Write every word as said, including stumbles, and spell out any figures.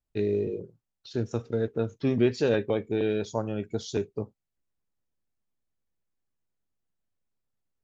e senza fretta. Tu invece hai qualche sogno nel cassetto?